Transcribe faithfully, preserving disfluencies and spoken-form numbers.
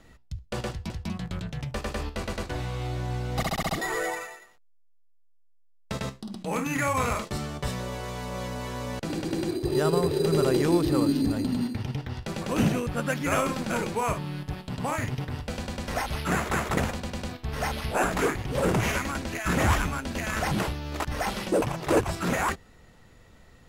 鬼瓦山をするなら容赦はしない。根性叩き直すなるは前我慢じゃ我慢じゃ